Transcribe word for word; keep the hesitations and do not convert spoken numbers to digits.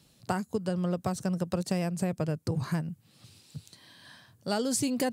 takut dan melepaskan kepercayaan saya pada Tuhan. Lalu singkat